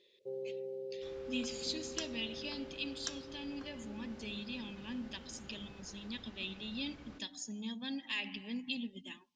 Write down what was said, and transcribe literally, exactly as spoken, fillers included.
Di tefsut taberkant, imsulta n udabu azzayri rɣan ddeqs n yilemẓiyen iqbayliyen, ddeqs-nniḍen ɛeyyben i lebda.